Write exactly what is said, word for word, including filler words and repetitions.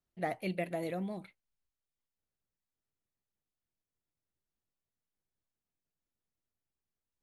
da- el verdadero amor.